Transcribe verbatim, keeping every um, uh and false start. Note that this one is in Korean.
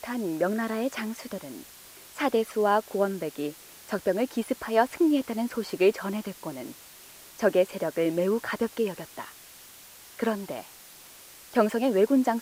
듯한 명나라의 장수들은 사대수와 고원백이 적병을 기습하여 승리했다는 소식을 전해 듣고는 적의 세력을 매우 가볍게 여겼다. 그런데 경성의 왜군 장수